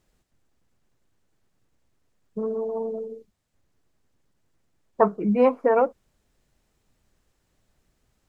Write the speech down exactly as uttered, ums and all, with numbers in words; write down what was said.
مم. طب اديني اختيارات.